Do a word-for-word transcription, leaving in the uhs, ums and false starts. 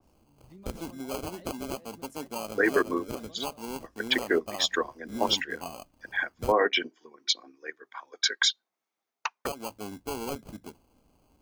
Labor movements are particularly strong in Austria and have large influence on labor politics.